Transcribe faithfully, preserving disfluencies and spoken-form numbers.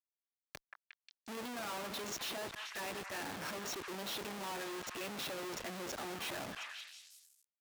Meteorologist Chuck Skydica hosted the Michigan Lottery's game shows and his own show.